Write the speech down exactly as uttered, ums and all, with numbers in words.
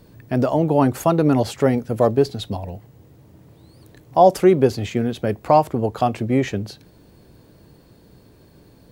and the ongoing fundamental strength of our business model. All three business units made profitable contributions